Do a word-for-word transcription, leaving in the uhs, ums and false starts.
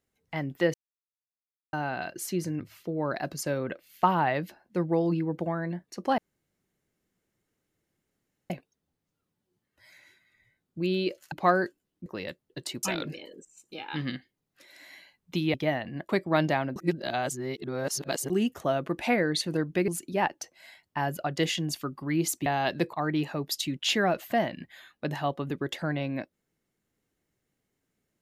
And this uh, season four, episode five, The Role You Were Born to Play. We part a, a two-episode. Yeah. Mm-hmm. The, again, quick rundown of the Glee Club prepares for their biggest yet as auditions for Grease. Uh, the party hopes to cheer up Finn with the help of the returning